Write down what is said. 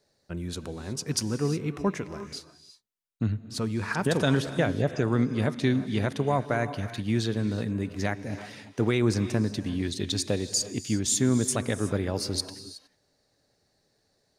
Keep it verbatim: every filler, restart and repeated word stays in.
unusable lens. It's literally a portrait lens. Mm-hmm. So you have you to, have to understand. Yeah, you have to. Rem you have to. You have to walk back. You have to use it in the in the exact the way it was intended to be used. It's just that it's if you assume it's like everybody else's.